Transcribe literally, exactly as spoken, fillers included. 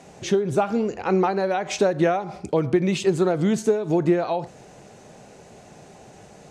schönen Sachen an meiner Werkstatt, ja, und bin nicht in so einer Wüste, wo dir auch